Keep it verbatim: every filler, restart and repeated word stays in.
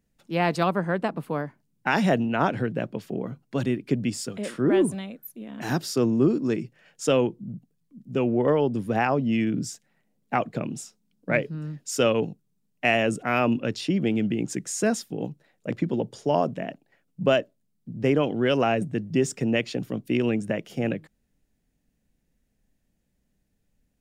Yeah, had y'all ever heard that before? I had not heard that before, but it could be so it true. It resonates, yeah. Absolutely. So the world values outcomes, right? Mm-hmm. So as I'm achieving and being successful, like people applaud that, but they don't realize the disconnection from feelings that can occur.